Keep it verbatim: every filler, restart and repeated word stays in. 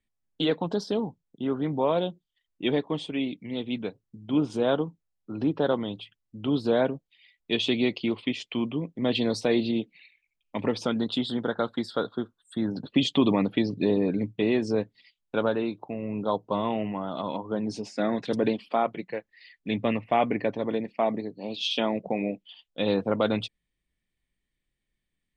E aconteceu. E eu vim embora, eu reconstruí minha vida do zero, literalmente, do zero. Eu cheguei aqui, eu fiz tudo. Imagina, eu saí de uma profissão de dentista, vim pra cá, eu fiz, fa- fui- fiz, fiz tudo, mano. Fiz eh, limpeza, trabalhei com um galpão, uma organização, trabalhei em fábrica, limpando fábrica, trabalhei em fábrica, em chão, como eh, trabalhando